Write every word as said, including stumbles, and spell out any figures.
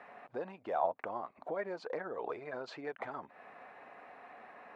Then he galloped on, quite as airily as he had come.